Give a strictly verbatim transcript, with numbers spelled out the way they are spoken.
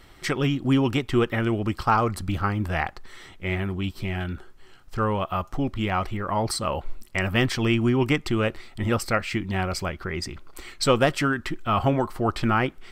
Actually, we will get to it, and there will be clouds behind that. And we can throw a, a Poolpie out here also. And eventually we will get to it, and he'll start shooting at us like crazy. So that's your uh, homework for tonight.